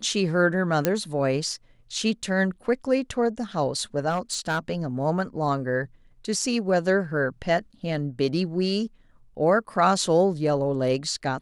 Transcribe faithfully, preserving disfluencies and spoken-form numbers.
she heard her mother's voice, she turned quickly toward the house without stopping a moment longer to see whether her pet hen Biddy Wee or cross old Yellowlegs got